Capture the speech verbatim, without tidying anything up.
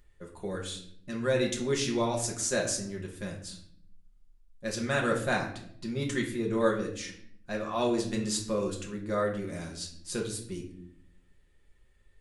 of course, am ready to wish you all success in your defense. As a matter of fact, Dmitri Fyodorovich, I have always been disposed to regard you as, so to speak,